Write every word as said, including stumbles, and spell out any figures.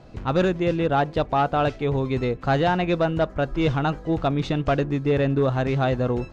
ಅಭಿವೃದ್ಧಿಯಲ್ಲಿ ರಾಜ್ಯ ಪಾತಾಳಕ್ಕೆ ಹೋಗಿದೆ. ಖಜಾನೆಗೆ ಬಂದ ಪ್ರತಿ ಹಣಕ್ಕೂ ಕಮಿಷನ್ ಪಡೆದಿದ್ದೀರೆಂದು ಹರಿಹಾಯ್ದರು.